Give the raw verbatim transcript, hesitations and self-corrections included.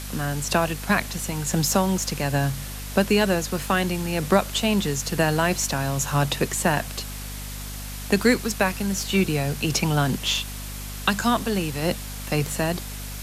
man started practicing some songs together, but the others were finding the abrupt changes to their lifestyles hard to accept. The group was back in the studio eating lunch. "I can't believe it," Faith said.